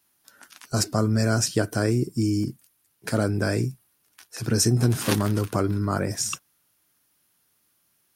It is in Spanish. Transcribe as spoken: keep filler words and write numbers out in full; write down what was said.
Las palmeras yatay y caranday se presentan formando palmares.